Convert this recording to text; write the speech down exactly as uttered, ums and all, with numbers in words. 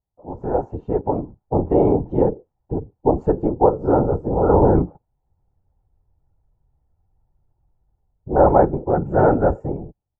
Você assistir com um tempo, quando você tinha quantos anos assim, mais ou menos? Não, mas com quantos anos assim?